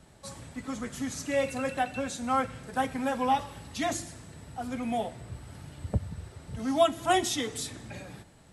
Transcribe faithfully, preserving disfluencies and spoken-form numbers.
Because we're too scared to let that person know that they can level up just a little more. Do we want friendships